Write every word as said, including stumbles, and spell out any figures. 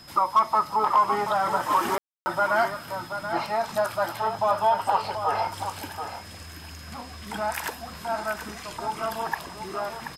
A katasztrófa védelmet, hogy érkezzenek, és érkeznek több az orvosok. Mire úgy szervezzük a programot, mire